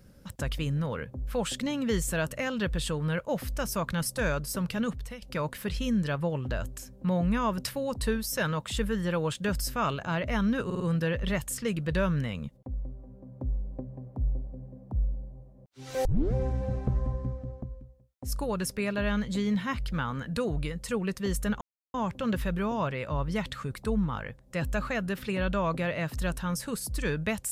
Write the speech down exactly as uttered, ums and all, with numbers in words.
kvinnor. Forskning visar att äldre personer ofta saknar stöd som kan upptäcka och förhindra våldet. Många av tvåtusen och tjugofyra års dödsfall är ännu under rättslig bedömning. Skådespelaren Gene Hackman dog troligtvis den artonde februari av hjärtsjukdomar. Detta skedde flera dagar efter att hans hustru Betsy